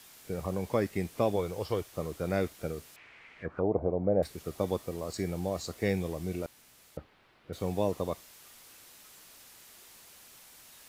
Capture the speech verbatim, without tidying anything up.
hän on kaikin tavoin osoittanut ja näyttänyt, että urheilun menestystä tavoitellaan siinä maassa keinolla millä. Ja se on valtava